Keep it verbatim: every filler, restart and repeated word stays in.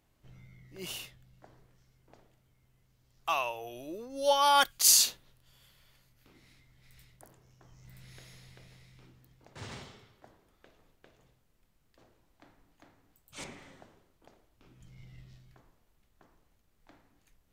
Oh, what?